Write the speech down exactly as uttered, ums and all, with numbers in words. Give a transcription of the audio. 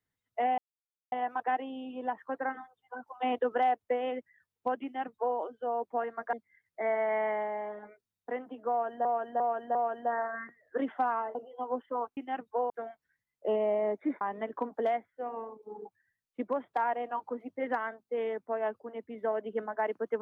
eh, eh, magari la squadra non gira come dovrebbe, un po' di nervoso, poi magari eh, prendi gol, gol, gol, gol, rifai di nuovo sotto, nervoso, eh, ci sta, nel complesso ci può stare, non così pesante, poi alcuni episodi che magari potevano